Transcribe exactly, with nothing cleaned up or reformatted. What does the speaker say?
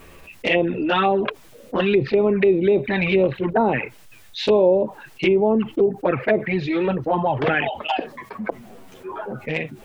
and now only seven days left and he has to die. So he wants to perfect his human form of life. Okay.